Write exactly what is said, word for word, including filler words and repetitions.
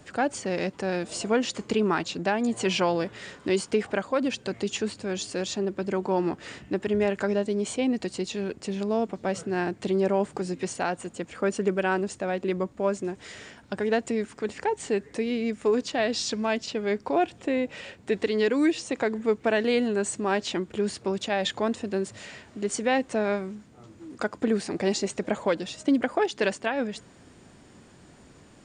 Это всего лишь три матча, да, они тяжелые, но если ты их проходишь, то ты чувствуешь совершенно по-другому. Например, когда ты не сейный, то тебе тяжело попасть на тренировку, записаться, тебе приходится либо рано вставать, либо поздно. А когда ты в квалификации, ты получаешь матчевые корты, ты тренируешься как бы параллельно с матчем, плюс получаешь confidence. Для тебя это как плюсом, конечно, если ты проходишь. Если ты не проходишь, ты расстраиваешься.